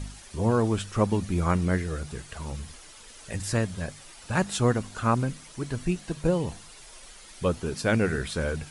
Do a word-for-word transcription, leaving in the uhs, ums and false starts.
Laura was troubled beyond measure at their tone, and said that that sort of comment would defeat the bill. But the senator said,